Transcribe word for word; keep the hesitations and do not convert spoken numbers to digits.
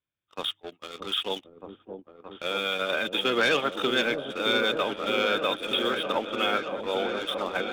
Gazprom, uh, Rusland. Uh, dus we hebben heel hard gewerkt, uh, de, uh, de adviseurs, de ambtenaren, vooral uh, snelheid.